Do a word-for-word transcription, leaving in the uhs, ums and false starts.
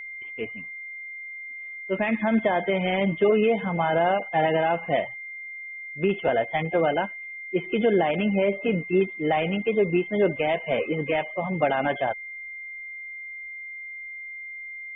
Spacing. तो friends हम चाहते हैं जो ये हमारा पैराग्राफ है बीच वाला सेंटर वाला, इसकी जो लाइनिंग है इसकी बीच लाइनिंग के जो बीच में जो गैप है इस गैप को हम बढ़ाना चाहते हैं।